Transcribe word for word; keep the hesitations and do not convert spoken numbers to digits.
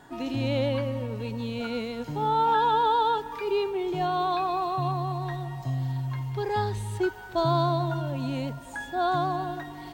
Древнего Кремля просыпается